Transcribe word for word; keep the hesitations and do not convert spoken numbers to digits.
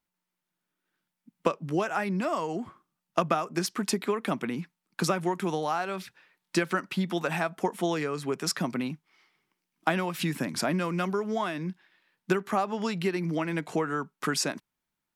But what I know about this particular company, because I've worked with a lot of different people that have portfolios with this company, I know a few things. I know, number one, they're probably getting one and a quarter percent